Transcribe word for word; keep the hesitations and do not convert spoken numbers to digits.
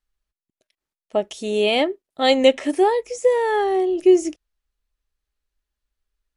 Bakayım. Ay ne kadar güzel gözüküyor.